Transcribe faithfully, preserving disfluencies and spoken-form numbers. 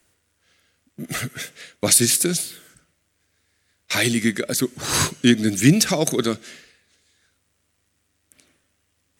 Was ist das? Heilige Geist, also irgendein Windhauch oder...